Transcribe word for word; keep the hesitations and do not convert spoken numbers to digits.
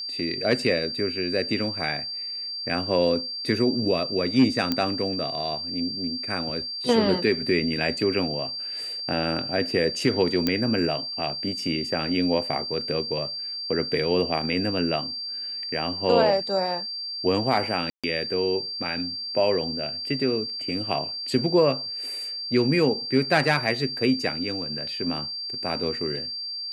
去，而且就是在地中海，然后就是我我印象当中的哦，你你看我说的对嗯不对？你来纠正我。嗯、呃而且气候就没那么冷啊，比起像英国、法国、德国或者北欧的话没那么冷，然后对对。文化上也都蛮包容的，这就挺好。只不过有没有，比如大家还是可以讲英文的，是吗？大多数人。